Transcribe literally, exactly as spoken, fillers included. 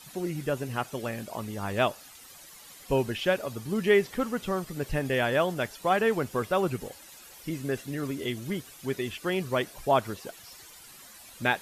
hopefully he doesn't have to land on the I L. Bo Bichette of the Blue Jays could return from the ten-day I L next Friday when first eligible. He's missed nearly a week with a strained right quadriceps. Matt